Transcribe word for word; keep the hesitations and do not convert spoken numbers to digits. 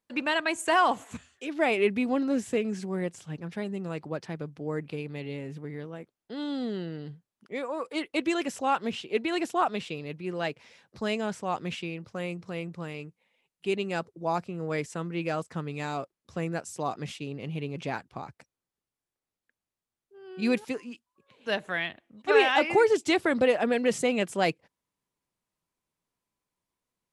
be mad at myself. Right. It'd be one of those things where it's like, I'm trying to think of like what type of board game it is where you're like, mm. It, it, it'd be like a slot machine. It'd be like a slot machine. It'd be like playing on a slot machine, playing, playing, playing, getting up, walking away, somebody else coming out, playing that slot machine and hitting a jackpot. You would feel different. I mean, I, of course it's different, but it, I mean, I'm just saying it's like,